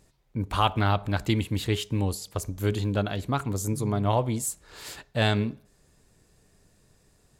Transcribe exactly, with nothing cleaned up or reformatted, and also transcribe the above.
einen Partner habe, nach dem ich mich richten muss, was würde ich denn dann eigentlich machen? Was sind so meine Hobbys? Ähm,